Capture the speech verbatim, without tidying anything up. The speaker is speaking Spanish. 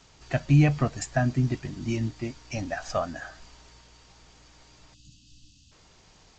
Capilla protestante independiente en la zona.